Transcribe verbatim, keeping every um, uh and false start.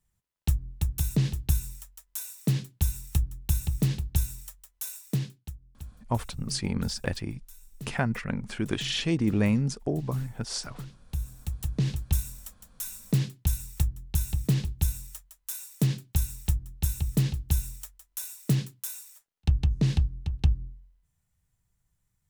Often see Miss Etty cantering through the shady lanes all by herself.